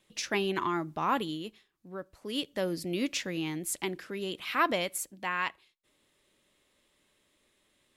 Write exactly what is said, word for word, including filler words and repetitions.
train our body, replete those nutrients, and create habits that